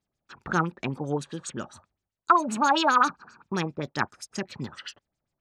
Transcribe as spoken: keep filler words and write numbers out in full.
sprang ein großes Loch. »Auweia«, meint der Dachs zerknirscht.